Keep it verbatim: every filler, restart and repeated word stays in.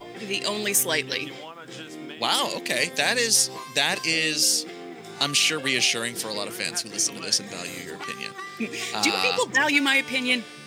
The only slightly. Wow, okay. That is, that is, I'm sure, reassuring for a lot of fans who listen to this and value your opinion. Do uh, people value my opinion?